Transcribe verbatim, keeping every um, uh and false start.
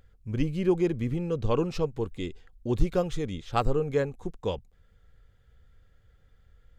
মৃগীরোগের বিভিন্ন ধরন সম্পর্কে অধিকাংশেরই সাধারণ জ্ঞান খুব কম